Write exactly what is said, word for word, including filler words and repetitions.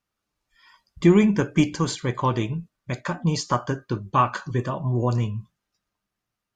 During the Beatles recording, McCartney started to bark without warning.